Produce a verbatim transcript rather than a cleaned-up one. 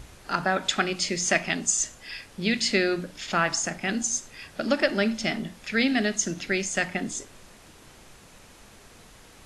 about twenty-two seconds. YouTube, five seconds. But look at LinkedIn, three minutes and three seconds.